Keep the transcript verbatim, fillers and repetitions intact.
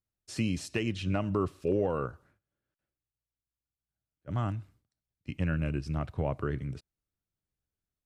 See, stage number four. Come on. The internet is not cooperating this